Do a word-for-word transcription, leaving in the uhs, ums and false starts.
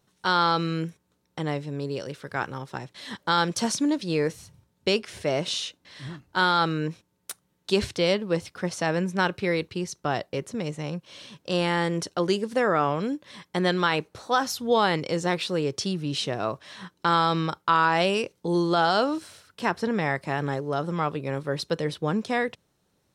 Um, and I've immediately forgotten all five. Um, Testament of Youth, Big Fish, mm-hmm. um, Gifted with Chris Evans, not a period piece, but it's amazing, and A League of Their Own. And then my plus one is actually a T V show. Um, I love Captain America and I love the Marvel Universe, but there's one character